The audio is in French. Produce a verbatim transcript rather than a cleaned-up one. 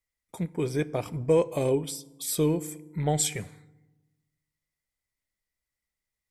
Composé par Bauhaus, sauf mentions.